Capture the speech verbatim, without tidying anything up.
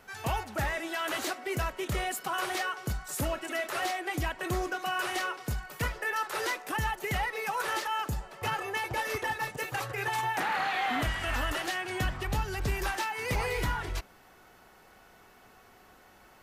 ओ बैरियां ने छब्बी दा की केस पा लिया, सोचदे पए ने जट नूं दबा लिया, कट्टना भुलेखा अज इह वी उहनां दा, करने गली दे विच टक्करे, मित्तरां ने लैणी अज मुੱਲ दी लड़ाई।